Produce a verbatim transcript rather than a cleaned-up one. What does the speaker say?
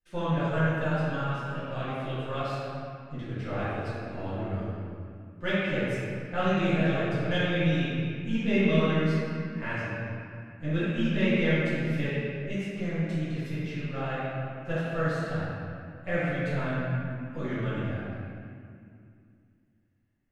Formed one hundred thousand miles in a body full of rust into a drive that's all your own. Brake kits, L E D headlights, whatever you need, eBay Motors has it. And with eBay Guaranteed Fit, it's guaranteed to fit your ride the first time, every time, or your money back.